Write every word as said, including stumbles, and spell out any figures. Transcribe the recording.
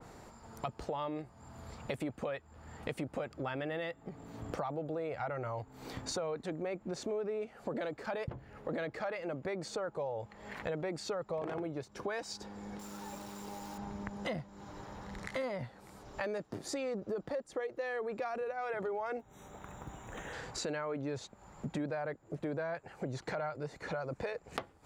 a plum, if you put if you put lemon in it, probably, I don't know. So to make the smoothie, we're gonna cut it, we're gonna cut it in a big circle, in a big circle, and then we just twist. Eh, eh. And the, see the pits right there, we got it out, everyone. So now we just do that, do that, we just cut out the, cut out the pit.